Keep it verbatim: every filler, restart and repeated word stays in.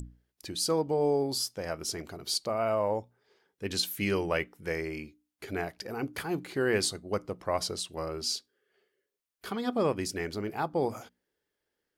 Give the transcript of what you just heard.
two syllables. They have the same kind of style. They just feel like they connect. And I'm kind of curious, like, what the process was coming up with all these names. I mean, Apple,